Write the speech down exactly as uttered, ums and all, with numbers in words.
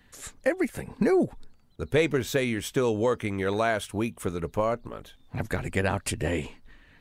Everything. New. The papers say you're still working your last week for the department. I've got to get out today.